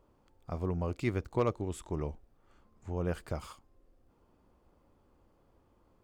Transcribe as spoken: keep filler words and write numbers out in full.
אבל הוא מרכיב את כל הקורס כולו, והוא הולך כך.